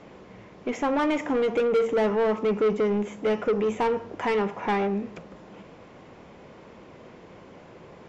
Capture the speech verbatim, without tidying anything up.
If someone is committing this level of negligence, there could be some kind of crime.